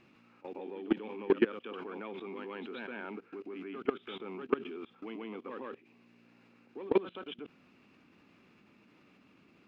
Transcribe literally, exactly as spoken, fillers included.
Although we don't know yet just where Nelson's going to stand with the Turks and Bridges wing of the party. Well, there's such